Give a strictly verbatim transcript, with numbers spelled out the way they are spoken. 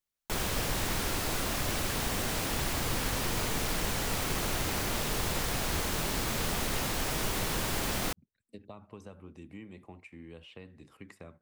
C'est pas imposable au début, mais quand tu achètes des trucs, c'est